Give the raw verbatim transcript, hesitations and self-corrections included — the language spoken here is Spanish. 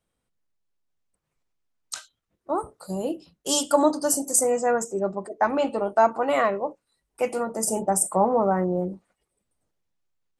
Ok. ¿Y cómo tú te sientes en ese vestido? Porque también tú no te vas a poner algo que tú no te sientas cómoda en él.